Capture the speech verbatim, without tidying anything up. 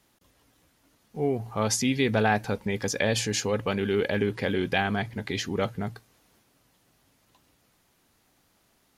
Ó, ha a szívébe láthatnék az első sorban ülő előkelő dámáknak és uraknak!